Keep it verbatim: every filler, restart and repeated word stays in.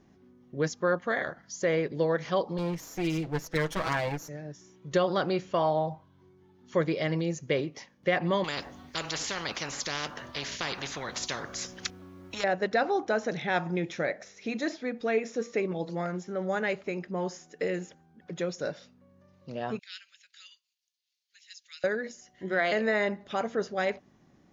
whisper a prayer. Say, Lord, help me see with spiritual eyes. Yes. Don't let me fall for the enemy's bait. That moment of discernment can stop a fight before it starts. Yeah, the devil doesn't have new tricks. He just replays the same old ones. And the one I think most is Joseph. Yeah. He got him with a coat with his brothers. Right. And then Potiphar's wife